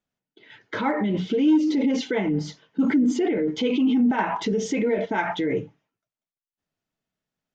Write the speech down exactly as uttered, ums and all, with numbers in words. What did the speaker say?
Cartman flees to his friends, who consider taking him back to the cigarette factory.